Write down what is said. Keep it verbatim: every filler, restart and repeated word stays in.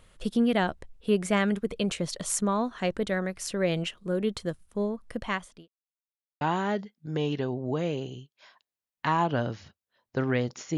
Picking it up, he examined with interest a small hypodermic syringe loaded to the full capacity. God made a way out of the Red Sea.